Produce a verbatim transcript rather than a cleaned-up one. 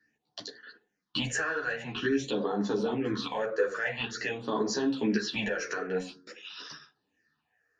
Die zahlreichen Klöster waren Versammlungsort der Freiheitskämpfer und Zentrum des Widerstandes.